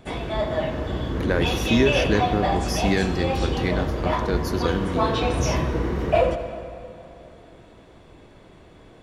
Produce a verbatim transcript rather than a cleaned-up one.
Gleich vier Schlepper bugsieren den Containerfrachter zu seinem Liegeplatz.